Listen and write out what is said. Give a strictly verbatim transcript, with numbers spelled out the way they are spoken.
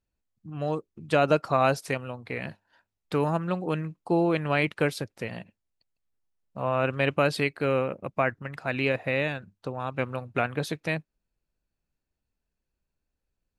मो ज़्यादा खास थे हम लोग के हैं, तो हम लोग उनको इनवाइट कर सकते हैं। और मेरे पास एक अपार्टमेंट खाली है, तो वहाँ पे हम लोग प्लान कर सकते हैं।